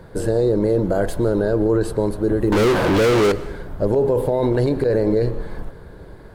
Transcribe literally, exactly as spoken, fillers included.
हैं या main batsman है वो रिस्पॉन्सिबिलिटी नहीं लेंगे, वो परफॉर्म नहीं करेंगे